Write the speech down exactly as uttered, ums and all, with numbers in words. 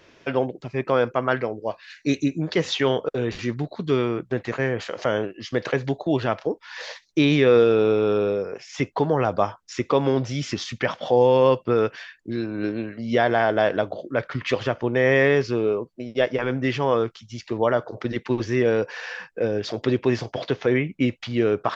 d'endroits- t'as fait quand même pas mal d'endroits. Et, et une question, euh, j'ai beaucoup de- d'intérêt, enfin, je m'intéresse beaucoup au Japon. Et euh, c'est comment là-bas? C'est comme on dit, c'est super propre. euh, euh, Il y a la, la, la, gro- la culture japonaise. euh, Il y a, il y a même des gens euh, qui disent que voilà, qu'on peut déposer, euh, euh, on peut déposer son portefeuille et puis euh,